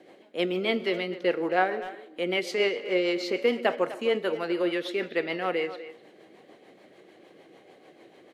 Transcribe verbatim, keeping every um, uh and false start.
eminentemente rural, en ese eh, setenta por ciento, como digo yo siempre, menores,